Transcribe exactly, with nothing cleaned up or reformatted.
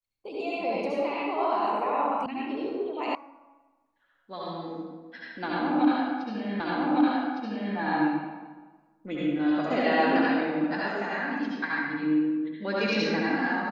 Tuy nhiên thì trong Hàn Quốc ở thủ đô thì nắng dữ như vậy. Vâng, nắng mà, cho nên nắng mà, cho nên là mình, ờ, có thể là cảm thấy đã hơi chán khi chụp ảnh thì mua kem chống nắng vào.